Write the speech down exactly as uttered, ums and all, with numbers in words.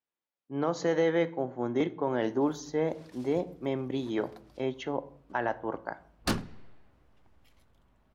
No se debe confundir con el dulce de membrillo hecho a la turca.